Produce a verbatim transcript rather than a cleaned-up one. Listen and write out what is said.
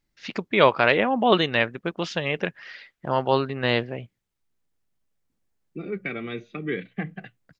fica pior, cara. Aí é uma bola de neve. Depois que você entra, é uma bola de neve, velho. Não, cara, mas sabe.